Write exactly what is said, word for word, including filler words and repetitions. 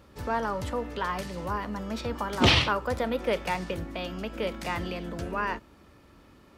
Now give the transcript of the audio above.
ว่าเราโชคร้ายหรือว่ามันไม่ใช่เพราะเราเราก็จะไม่เกิดการเปลี่ยนแปลงไม่เกิดการเรียนรู้ว่า